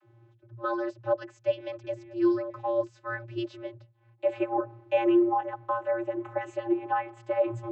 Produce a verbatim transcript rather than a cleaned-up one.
Mueller's public statement is fueling calls for impeachment. If he were anyone other than President of the United States,